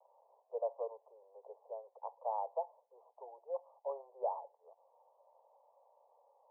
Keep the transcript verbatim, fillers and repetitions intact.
della sua routine, che sia a casa, in studio o in viaggio.